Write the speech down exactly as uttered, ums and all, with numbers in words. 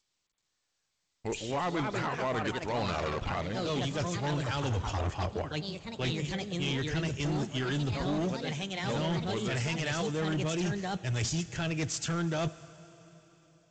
Why would hot water get thrown out of the pot? No, you got thrown out of the pot of hot water. Like you're kind of like, in, yeah, you're kind of in, you're in the pool. You're gonna hang it out. You know, you're gonna hang it out with everybody, and the heat kind of gets turned up.